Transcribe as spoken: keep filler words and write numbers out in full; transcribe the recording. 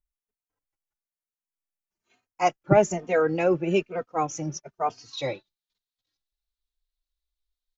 At present, there are no vehicular crossings across the strait.